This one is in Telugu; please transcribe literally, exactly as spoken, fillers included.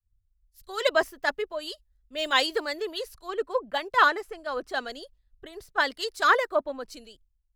స్కూలు బస్సు తప్పిపోయి, మేం ఐదు మందిమి స్కూలుకు గంట ఆలస్యంగా వచ్చామని ప్రిన్సిపాల్కి చాలా కోపమొచ్చింది.